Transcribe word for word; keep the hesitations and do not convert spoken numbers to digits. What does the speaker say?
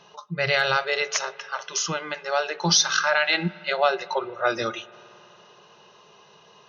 Berehala beretzat hartu zuen Mendebaldeko Sahararen hegoaldeko lurralde hori.